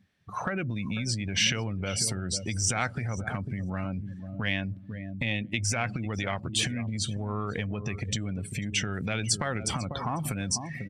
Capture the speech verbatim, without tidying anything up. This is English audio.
incredibly easy to show investors exactly how the company run ran and exactly where the opportunities were and what they could do in the future. That inspired a ton of confidence.